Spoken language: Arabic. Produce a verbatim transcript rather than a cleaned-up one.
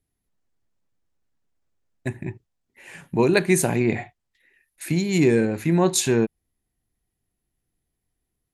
بقول لك ايه صحيح. في في ماتش